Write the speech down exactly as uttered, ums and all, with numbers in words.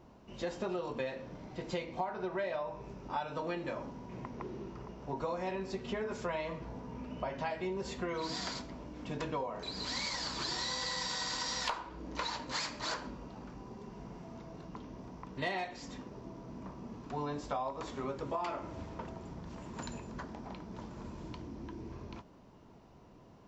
just a little bit to take part of the rail out of the window. We'll go ahead and secure the frame by tightening the screws to the door. Next, we'll install the screw at the bottom.